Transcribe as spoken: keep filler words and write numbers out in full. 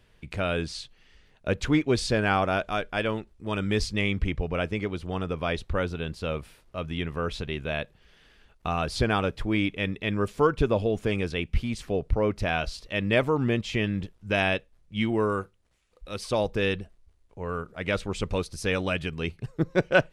because a tweet was sent out. I, I, I don't want to misname people, but I think it was one of the vice presidents of, of the university that uh, sent out a tweet and, and referred to the whole thing as a peaceful protest and never mentioned that you were assaulted, or I guess we're supposed to say allegedly,